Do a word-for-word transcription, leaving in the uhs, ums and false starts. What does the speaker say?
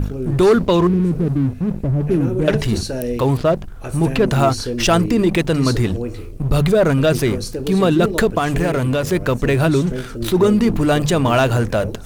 डोल पौर्णिमेच्या दिवशी विद्यार्थी कंसात मुख्यतः शांतिनिकेतन मधील भगव्या रंगाचे किंवा लख्ख पांढऱ्या रंगाचे कपडे घालून सुगंधी फुलांच्या माळा घालतात.